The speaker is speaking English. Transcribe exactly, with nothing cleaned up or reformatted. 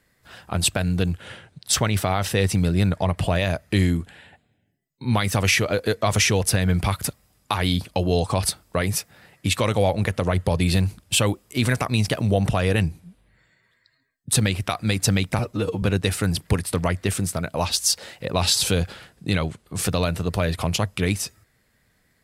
and spending twenty-five, thirty million on a player who might have a, sh- have a short-term impact, that is a Walcott, right? He's got to go out and get the right bodies in. So even if that means getting one player in to make it that make to make that little bit of difference, but it's the right difference, then it lasts. It lasts for, you know, for the length of the player's contract. Great.